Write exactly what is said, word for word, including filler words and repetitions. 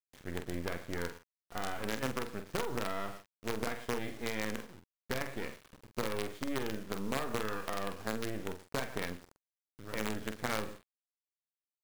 forget the exact year. Uh, and then Empress Matilda was actually in Beckett. So she is the mother of Henry the Second, right. And was just kind of